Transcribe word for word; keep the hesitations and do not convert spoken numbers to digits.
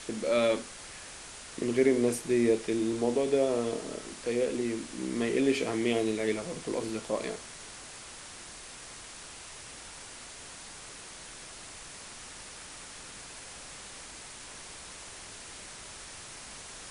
تبقى من غير الناس ديت. الموضوع ده متهيألي ما يقلش أهمية عن العيلة برضه، الأصدقاء يعني.